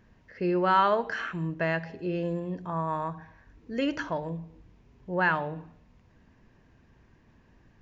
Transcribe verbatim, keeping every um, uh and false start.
He will come back in a little while.